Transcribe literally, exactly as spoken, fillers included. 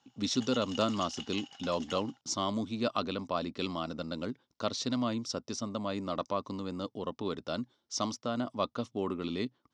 വിശുദ്ധ റംദാൻ മാസത്തിൽ ലോക്ഡൗൺ, സാമൂഹിക അകലം പാലിക്കൽ മാനദണ്ഡങ്ങൾ കർശനമായും സത്യസന്ധമായും നടപ്പാക്കുന്നുവെന്ന് ഉറപ്പുവരുത്താൻ സംസ്ഥാന വഖഫ് ബോർഡുകളിലെ